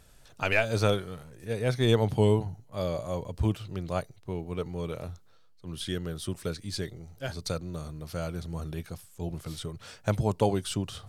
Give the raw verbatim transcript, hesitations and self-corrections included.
Nej, jeg, altså, jeg, jeg skal hjem og prøve at, at, at putte min dreng på, på den måde der, som du siger, med en sutflaske i sengen, ja. Og så tage den, når han er færdig, så må han ligge og forhåbentlig falde i søvn. Han bruger dog ikke sut,